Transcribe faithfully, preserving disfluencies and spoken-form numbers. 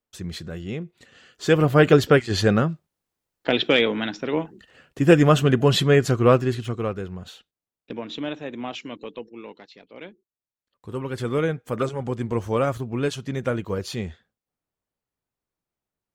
στη μη συνταγή. Σε Ραφαήλ, καλησπέρα και σε εσένα. Καλησπέρα για μένα, Στέργο. Τι θα ετοιμάσουμε λοιπόν σήμερα για τις ακροάτριες και τους ακροατές μας? Λοιπόν, σήμερα θα ετοιμάσουμε κοτόπουλο κατσιατόρε. Κοτόπουλο κατσιατόρε, φαντάζομαι από την προφορά αυτό που λες ότι είναι ιταλικό, έτσι?